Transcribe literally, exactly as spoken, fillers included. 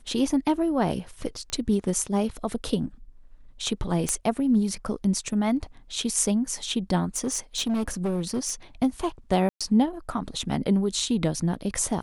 She is in every way fit to be the slave of a king. She plays every musical instrument, she sings, she dances, she makes verses. In fact, there is no accomplishment in which she does not excel.